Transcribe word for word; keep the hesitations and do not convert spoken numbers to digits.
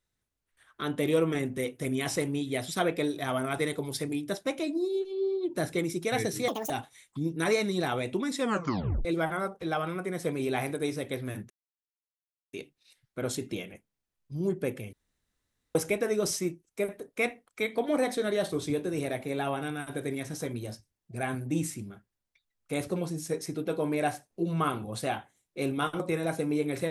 Anteriormente tenía semillas. Tú sabes que la banana tiene como semillitas pequeñitas que ni siquiera se Sí. sienta. Nadie ni la ve. Tú mencionas el banana, la banana tiene semilla y la gente te dice que es mentira. Pero sí tiene. Muy pequeño. Pues, ¿qué te digo? Si, ¿qué, qué, qué- cómo reaccionarías tú si yo te dijera que la banana te tenía esas semillas grandísimas? Que es como si, se- si tú te comieras un mango. O sea, el mango tiene la semilla en el centro.